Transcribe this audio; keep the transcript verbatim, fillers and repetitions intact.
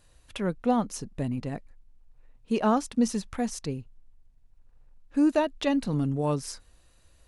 After a glance at Bennydeck, he asked Missus Presty who that gentleman was.